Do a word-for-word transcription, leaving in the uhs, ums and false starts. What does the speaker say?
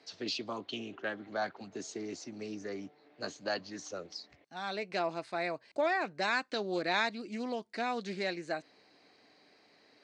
do Festival King Crab que vai acontecer esse mês aí na cidade de Santos. Ah, legal, Rafael. Qual é a data, o horário e o local de realização?